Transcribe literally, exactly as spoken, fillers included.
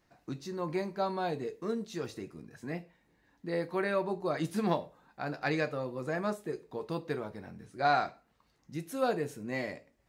うちの玄関前でうんちをしていくんですね。で、これを僕はいつもあのありがとうございますってこう取ってるわけなんですが、実はですね、